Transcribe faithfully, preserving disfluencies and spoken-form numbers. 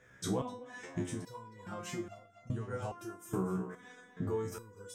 as well, and she was telling me how she yoga helped her for going through her